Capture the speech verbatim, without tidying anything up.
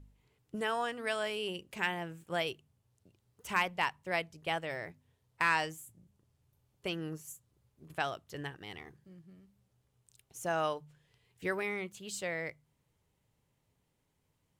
no one really kind of, like, tied that thread together as things developed in that manner. Mm-hmm. So if you're wearing a T-shirt